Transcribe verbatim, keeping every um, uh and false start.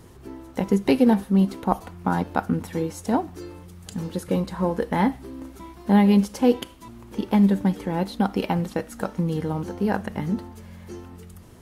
That is big enough for me to pop my button through still. I'm just going to hold it there. Then I'm going to take the end of my thread, not the end that's got the needle on, but the other end,